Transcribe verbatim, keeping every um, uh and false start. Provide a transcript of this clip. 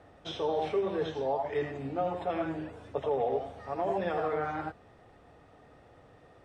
So through this lock in no time at all, and on the other hand